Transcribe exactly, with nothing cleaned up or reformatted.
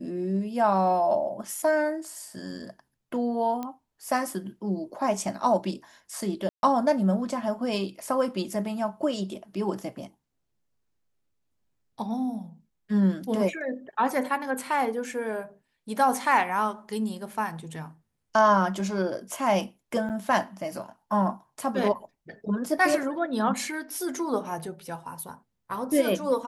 鱼要三十多，三十五块钱澳币吃一顿。哦，那你们物价还会稍微比这边要贵一点，比我这边。哦，嗯，我们是，对。而且他那个菜就是一道菜，然后给你一个饭，就这样。啊，就是菜跟饭这种，嗯，差不对，多。我们这边。但是如果你要吃自助的话，就比较划算。然后自助对。的话，